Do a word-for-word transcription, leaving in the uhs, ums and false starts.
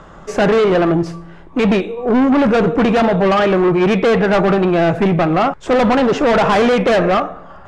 surreal elements. Maybe உங்களுக்கு அது பிடிக்காம போலாம் இல்ல உங்களுக்கு இரிட்டேட்டடா கூட நீங்க ஃபீல் பண்ணலாம். சொல்ல போனா இந்த ஷோவோட ஹைலைட்டே அதுதான்.